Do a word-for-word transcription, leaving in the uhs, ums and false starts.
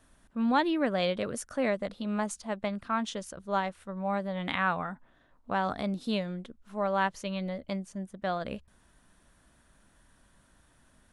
From what he related, it was clear that he must have been conscious of life for more than an hour, while inhumed, before lapsing into insensibility.